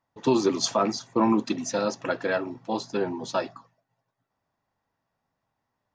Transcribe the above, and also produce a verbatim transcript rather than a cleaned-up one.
Fotos de los fans fueron utilizadas para crear un póster en mosaico.